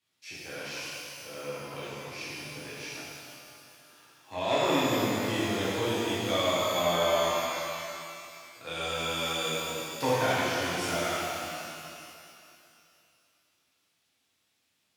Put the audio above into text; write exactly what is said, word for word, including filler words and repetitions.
sikeres politikusi működésnek. Ha abban indulunk ki, hogy a politika a e, totális